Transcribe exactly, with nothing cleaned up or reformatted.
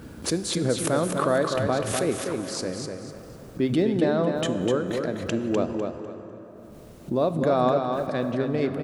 Since you have found Christ by faith, we say, begin now to work and do well. Love God and your neighbor